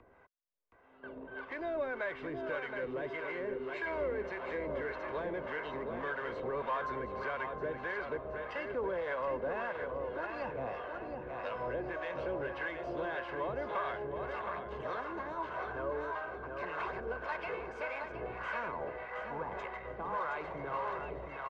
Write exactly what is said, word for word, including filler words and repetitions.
You know, I'm actually starting to like it here. Sure, it's a dangerous planet riddled with murderous robots and exotic predators, but take away all that, what do you have? A presidential retreat slash water park. Kill him now? No, no. Can I make him look like an accident? How? Ratchet. All right, no, no.